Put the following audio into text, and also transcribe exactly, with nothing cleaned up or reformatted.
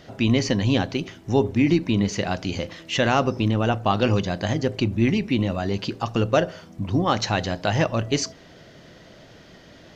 पीने से नहीं आती, वो बीड़ी पीने से आती है। शराब पीने वाला पागल हो जाता है, जबकि बीड़ी पीने वाले की अक्ल पर धुआं छा जाता है और इस